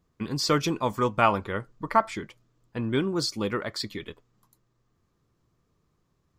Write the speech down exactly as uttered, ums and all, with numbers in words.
and Sergeant Avril Ballinker were captured, and Moon was later executed.